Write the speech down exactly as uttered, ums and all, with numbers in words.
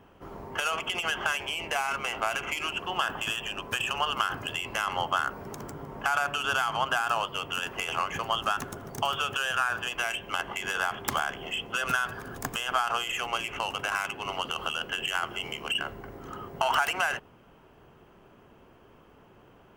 ترافیک نیمه سنگین در محور فیروزکوه مسیر جنوب به شمال محدوده دماوند. تردد روان در آزادراه تهران شمال و آزادراه قزوین رشت مسیر رفت و برگشت. ضمناً محورهای شمالی فاقد هر گونه مداخلات جوی می باشند. آخرین وضعیت